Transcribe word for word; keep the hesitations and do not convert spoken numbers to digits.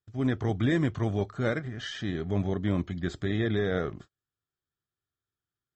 pune probleme, provocări și vom vorbi un pic despre ele.